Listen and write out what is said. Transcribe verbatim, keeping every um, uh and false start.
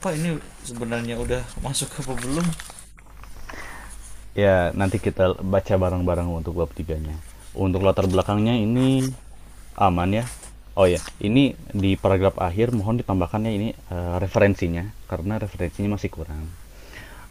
Pak, ini sebenarnya udah masuk apa belum? Ya, nanti kita baca bareng-bareng untuk bab tiganya. Untuk latar belakangnya ini aman ya. Oh ya, ini di paragraf akhir mohon ditambahkannya ini uh, referensinya, karena referensinya masih kurang.